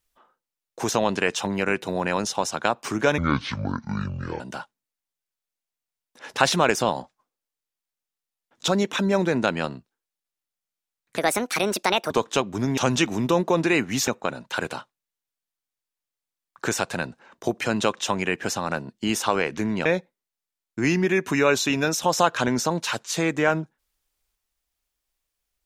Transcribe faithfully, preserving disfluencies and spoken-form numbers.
구성원들의 정열을 동원해온 서사가 불가능해짐을 의미한다. 다시 말해서 전이 판명된다면 그것은 다른 집단의 도덕적 무능력, 전직 운동권들의 위력과는 다르다. 그 사태는 보편적 정의를 표상하는 이 사회의 능력에 의미를 부여할 수 있는 서사 가능성 자체에 대한